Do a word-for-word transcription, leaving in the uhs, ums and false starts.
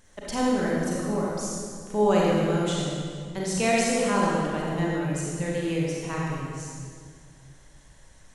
September was a corpse, void of emotion, and scarcely hallowed by the memories of thirty years of happiness.